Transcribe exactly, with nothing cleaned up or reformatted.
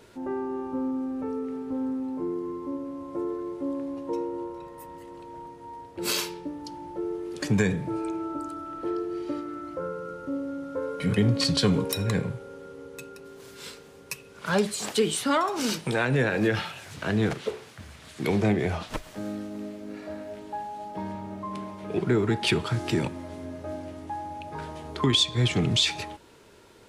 근데 요리는 진짜 못하네요. 아이 진짜 이 사람은... 아니요 아니요 아니요 농담이에요. 오래오래 기억할게요. 도희 씨가 해준 음식.